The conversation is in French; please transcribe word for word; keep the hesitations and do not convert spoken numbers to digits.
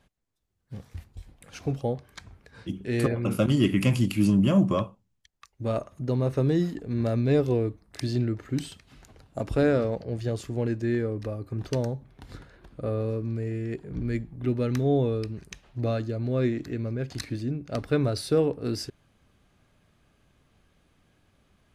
Je comprends. Et Et toi, dans ta euh, famille, il y a quelqu'un qui cuisine bien ou pas? bah, dans ma famille, ma mère euh, cuisine le plus. Après, euh, on vient souvent l'aider, euh, bah, comme toi, hein. Euh, mais, mais globalement, euh, bah, il y a moi et, et ma mère qui cuisinent. Après, ma sœur, euh, c'est